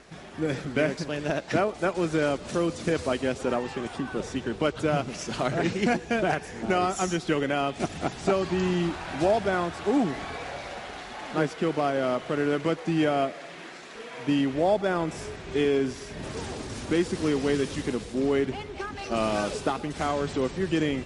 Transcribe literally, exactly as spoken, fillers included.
Can you explain that? that? That was a pro tip, I guess, that I was going to keep a secret. But uh, I'm sorry. That's nice. No, I'm just joking. Uh, so the wall bounce. Ooh, nice kill by uh, Predator. But the uh, the wall bounce is basically a way that you can avoid uh, stopping power. So if you're getting